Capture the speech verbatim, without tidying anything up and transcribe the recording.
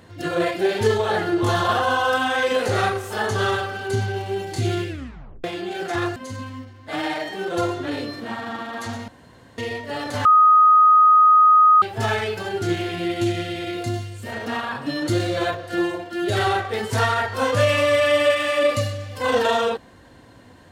ด้วยเคยล้วนหมายรักสมัครที่ไม่มีรักแต่ถึงโลกไม่คลาดแต่รักใครคนดีสละเลือดทุกหยาดเป็นศาสตร์